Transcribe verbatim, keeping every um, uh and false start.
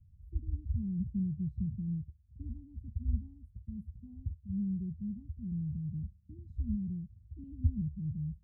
صدای قرنطینه گوش می‌کنید. روایت پیوست از کار، زندگی و فناوری. این شماره مهمان پیوست.